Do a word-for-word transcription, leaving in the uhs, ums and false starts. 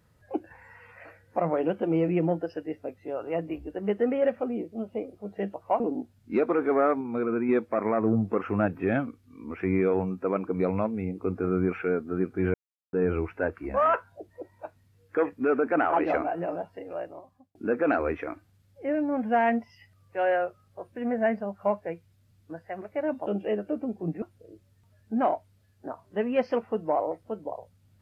Però voi no també hi havia molta satisfacció, ja et dic, també també era feliç, no sé, potser per joven. Ja per acabar m'agradaria parlar d'un personatge, o sigui, on te van canviar el nom i en comptes de dir-se, de dir-te Isabel, és Eustàquia. De, de què anava, allò, això? Allò va ser, bueno. De què anava, això? Eren uns anys, jo, els primers anys del hoquei, me sembla que era, doncs era tot un conjunt. No, no, devia ser el futbol, el futbol.